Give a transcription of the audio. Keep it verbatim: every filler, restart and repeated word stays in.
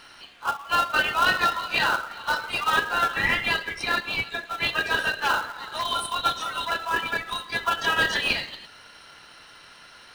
अपना परिवार का हो गया, अपनी माता बहन या बिटिया की इज्जत को नहीं बचा सकता तो उसको तो चुल्लू पर पानी में डूब के मर जाना चाहिए।